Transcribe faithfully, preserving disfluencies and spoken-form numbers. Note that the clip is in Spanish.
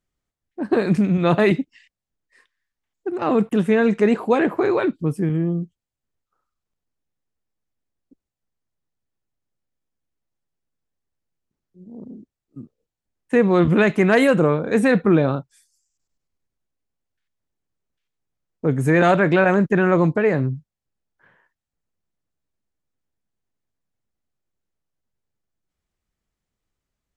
No hay. No, porque al final queréis jugar el juego igual, pues sí. Sí, pues el problema es que no hay otro, ese es el problema. Porque si hubiera otra, claramente no lo comprarían.